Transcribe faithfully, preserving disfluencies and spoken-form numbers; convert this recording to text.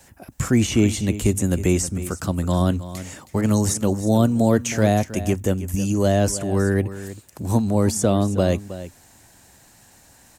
Appreciation to Kids in the Basement for coming on. We're going to listen to one more track to give them the last word. One more song by